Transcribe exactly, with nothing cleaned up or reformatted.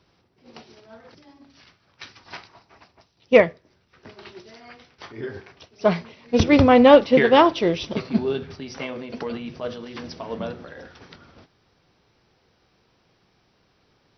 Here. Here. Sorry. I was reading my note to Here. the vouchers. If you would, please stand with me for the Pledge of Allegiance, followed by the prayer.